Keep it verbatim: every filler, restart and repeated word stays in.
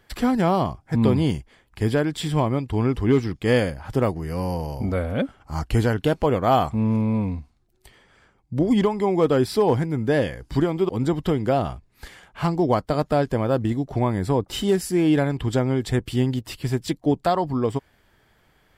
어떻게 하냐 했더니 음. 계좌를 취소하면 돈을 돌려줄게 하더라고요. 네. 아, 계좌를 깨버려라. 음. 뭐 이런 경우가 다 있어 했는데 불현듯 언제부터인가 한국 왔다 갔다 할 때마다 미국 공항에서 티에스에이라는 도장을 제 비행기 티켓에 찍고 따로 불러서